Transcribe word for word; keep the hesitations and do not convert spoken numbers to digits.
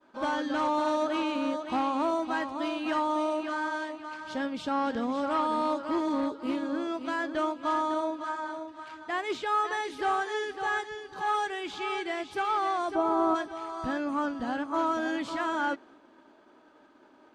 بلایی قامت قیامت شمشاد را کو اینقد و قامت در شام زلفت خورشید تابان پنهان در آن شب